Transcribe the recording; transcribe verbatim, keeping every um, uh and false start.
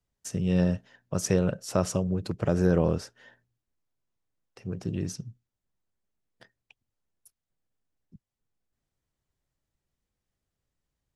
Sim, é uma sensação muito prazerosa. Tem muito disso.